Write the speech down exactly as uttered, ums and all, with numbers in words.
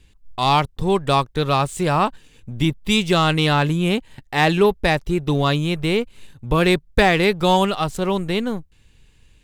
Ortho doctor आसेआ दित्ती जाने आह्‌लियें एलोपैथी दोआइयें दे बड़े भैड़े गौण असर होंदे न।